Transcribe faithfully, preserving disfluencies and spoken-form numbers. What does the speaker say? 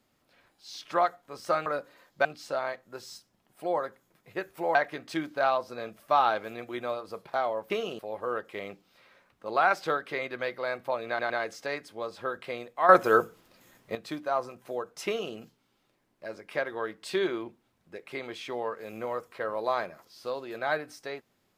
struck the sun, the Florida, hit Florida back in two thousand five, and then we know that was a powerful hurricane. The last hurricane to make landfall in the United States was Hurricane Arthur in two thousand fourteen as a Category two that came ashore in North Carolina. So the United States